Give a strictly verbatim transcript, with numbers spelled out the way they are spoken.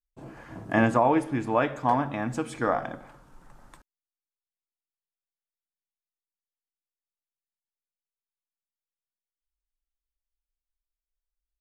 And as always, please like, comment, and subscribe.